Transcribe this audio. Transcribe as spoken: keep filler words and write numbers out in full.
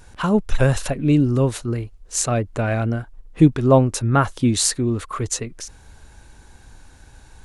"How perfectly lovely," sighed Diana, who belonged to Matthew's school of critics.